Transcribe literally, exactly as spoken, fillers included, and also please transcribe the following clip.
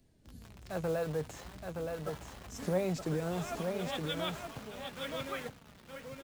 That's a little bit, that's a little bit strange to be honest, strange to be honest.